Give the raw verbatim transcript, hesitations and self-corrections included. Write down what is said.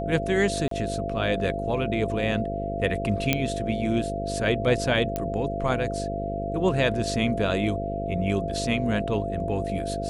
But if there is such a supply of that quality of land that it continues to be used side by side for both products, it will have the same value and yield the same rental in both uses.